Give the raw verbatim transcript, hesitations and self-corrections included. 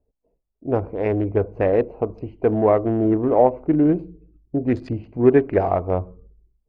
Nach einiger Zeit hat sich der Morgennebel aufgelöst und die Sicht wurde klarer.